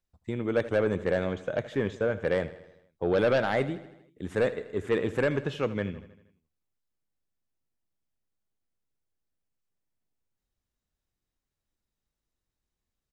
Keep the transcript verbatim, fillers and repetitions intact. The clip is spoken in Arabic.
حاطينه بيقول لك لبن الفئران، هو مش اكشلي مش لبن فئران، هو لبن عادي الفئران الفئران بتشرب منه.